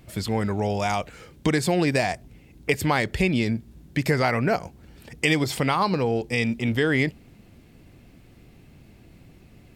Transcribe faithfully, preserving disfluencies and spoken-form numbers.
is going to roll out, but it's only that. It's my opinion because I don't know. And it was phenomenal and, and very interesting.